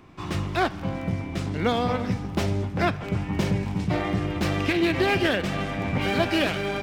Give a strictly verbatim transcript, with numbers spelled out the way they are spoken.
Uh, Lord, uh, can you dig it? Look here.